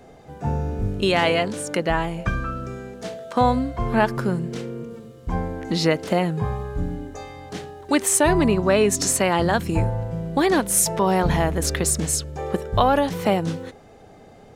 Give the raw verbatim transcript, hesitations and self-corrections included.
Jeg elsker deg. Pom rakun. Je t'aime. With so many ways to say I love you, why not spoil her this Christmas with Ora Fem,